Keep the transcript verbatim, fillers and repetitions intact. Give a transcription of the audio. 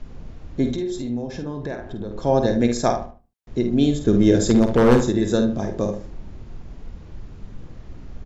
It gives emotional depth to the core that makes up it means to be a Singaporean citizen by birth.